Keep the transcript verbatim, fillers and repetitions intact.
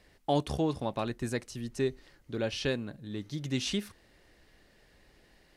Entre autres, on va parler de tes activités de la chaîne Les Geeks des Chiffres.